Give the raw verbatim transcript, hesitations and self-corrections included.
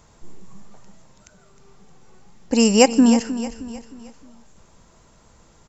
привет мир